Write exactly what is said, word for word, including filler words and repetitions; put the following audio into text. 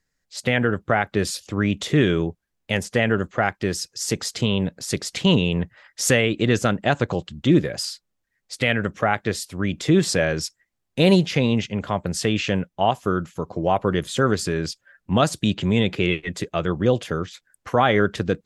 Standard of Practice three two and Standard of Practice sixteen sixteen say it is unethical to do this. Standard of Practice three two says any change in compensation offered for cooperative services must be communicated to other realtors prior to the